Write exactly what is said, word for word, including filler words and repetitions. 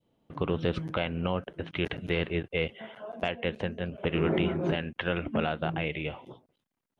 Cruises Connaught Street there is a pedestrian priority central plaza area.